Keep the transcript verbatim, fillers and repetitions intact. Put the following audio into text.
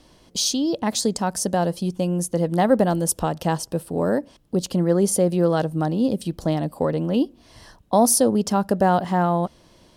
She actually talks about a few things that have never been on this podcast before, which can really save you a lot of money if you plan accordingly. Also, we talk about how